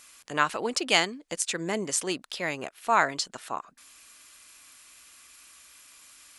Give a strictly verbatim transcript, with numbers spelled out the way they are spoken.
Then off it went again, its tremendous leap carrying it far into the fog.